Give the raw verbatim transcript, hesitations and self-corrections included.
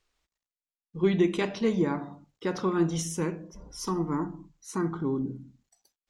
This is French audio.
Rue des Cattleyas, quatre-vingt-dix-sept, cent vingt Saint-Claude